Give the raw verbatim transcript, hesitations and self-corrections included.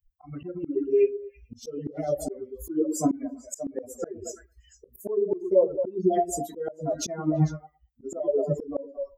I'm a heavy bit, and show you how to free up some of that, some of that space. Before we get started, please like and subscribe to my channel. As always,